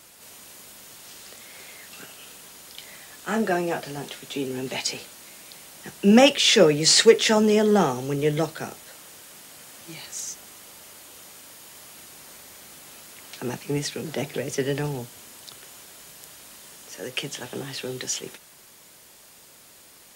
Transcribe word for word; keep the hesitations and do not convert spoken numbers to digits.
I'm going out to lunch with Gina and Betty. Now, make sure you switch on the alarm when you lock up. Yes. I'm having this room decorated and all. So the kids will have a nice room to sleep in.